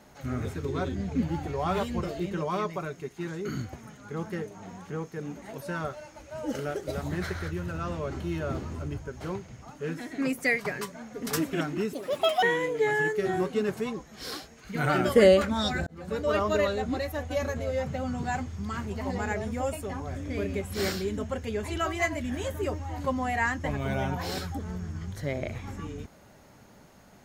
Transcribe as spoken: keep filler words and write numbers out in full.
en ese lugar y que lo haga por, y que lo haga para el que quiera ir. Creo que, creo que, o sea, la, la mente que Dios le ha dado aquí a, a mister John es, mister John es grandísimo. Así que no tiene fin. Yo cuando, sí. por, cuando voy por, el, por esas tierras, digo yo, este es un lugar mágico, maravilloso, sí. Porque sí es lindo, porque yo sí lo vi desde el inicio, como era antes. Como era antes. Sí. Sí.